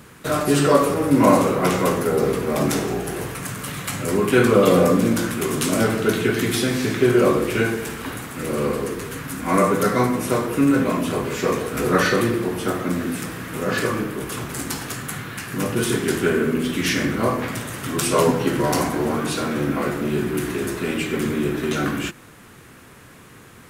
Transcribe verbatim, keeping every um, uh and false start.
Escalfurma աշվարկը որտեղ մենք նաև պետք է ֆիքսենք հետևյալը, չէ, հանրապետական կուսակցությունն էլ անցավ շատ հրաշալի փորձականություն, հրաշալի փորձականություն։ Մոտեցեք եթե մենք գիշենք, հա, Լուսավորքի Վահան Հովհաննիսյանին հայտնի ելույթ է, թե ինչ կլինի, եթե իրան